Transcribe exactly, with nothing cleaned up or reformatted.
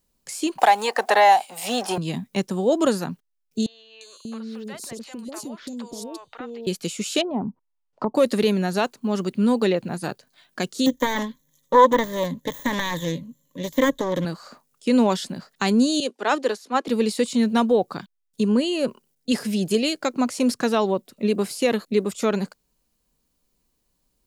про некоторое видение этого образа и рассуждать на тему того, что правда есть ощущение. Какое-то время назад, может быть, много лет назад, какие-то образы персонажей литературных, киношных, они, правда, рассматривались очень однобоко. И мы их видели, как Максим сказал, вот либо в серых, либо в черных